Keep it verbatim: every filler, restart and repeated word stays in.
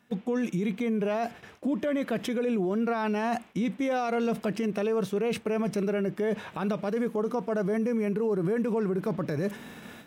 க்குள் இருக்கின்ற கூட்டணி கட்சிகளில் ஒன்றான இபிஆர்எல்எஃப் கட்சியின் தலைவர் சுரேஷ் பிரேமச்சந்திரனுக்கு அந்த பதவி கொடுக்கப்பட வேண்டும் என்று ஒரு வேண்டுகோள் விடுக்கப்பட்டது.